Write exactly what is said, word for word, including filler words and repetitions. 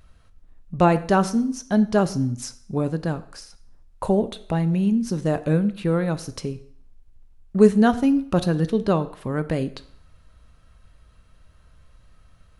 By dozens and dozens were the ducks, caught by means of their own curiosity, with nothing but a little dog for a bait.